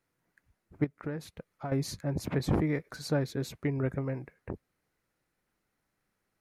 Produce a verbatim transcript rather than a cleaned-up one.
With rest, ice and specific exercises been recommended.